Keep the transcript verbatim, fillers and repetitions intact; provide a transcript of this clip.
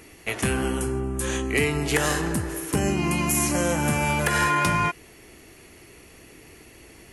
thơ人要分散。